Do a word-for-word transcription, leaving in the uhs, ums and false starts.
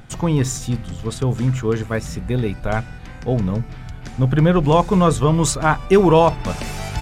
Conhecidos. Você ouvinte hoje vai se deleitar ou não. No primeiro bloco nós vamos à Europa.